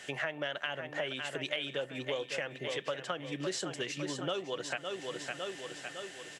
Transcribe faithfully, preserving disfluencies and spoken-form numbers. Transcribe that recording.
Hangman Adam Page for the A E W World Championship. By the time you listen to this, you will know what has happened.